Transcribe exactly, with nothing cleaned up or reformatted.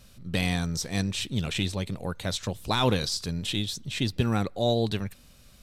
bands, and she, you know, she's like an orchestral flautist, and she's she's been around all different